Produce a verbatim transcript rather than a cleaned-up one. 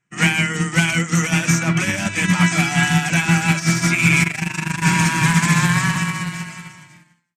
Asamblea de Majaras.